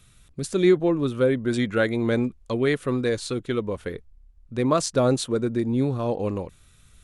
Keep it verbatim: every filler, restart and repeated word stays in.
Mister Leopold was very busy dragging men away from their circular buffet. They must dance whether they knew how or not.